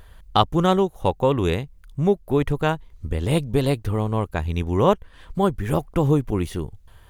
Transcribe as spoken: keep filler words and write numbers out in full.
আপোনালোক সকলোৱে মোক কৈ থকা বেলেগ বেলেগ ধৰণৰ কাহিনীবোৰত মই বিৰক্ত হৈ পৰিছোঁ।